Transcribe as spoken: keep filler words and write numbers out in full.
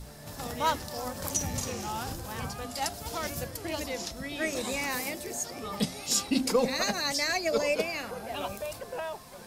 Mom. Or sometimes they're not. Wow. But that's part of the primitive breed. breed. Yeah, interesting. Yeah, now you lay down.